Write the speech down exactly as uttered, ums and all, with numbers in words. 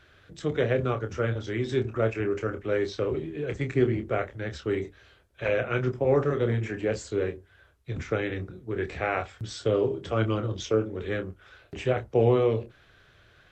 took a head knock at training, so he's in gradually return to play. So I think he'll be back next week. Uh, Andrew Porter got injured yesterday in training with a calf, so timeline uncertain with him. Jack Boyle,